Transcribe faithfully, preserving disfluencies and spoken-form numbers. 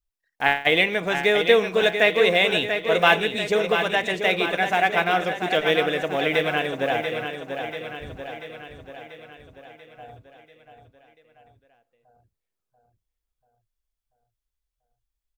Island में फंस गए होते, उनको लगता है कोई है नहीं, पर बाद में पीछे उनको पता चलता है कि इतना सारा खाना और सब कुछ अवेलेबल है, सब हॉलीडे बनाने उधर आते हैं।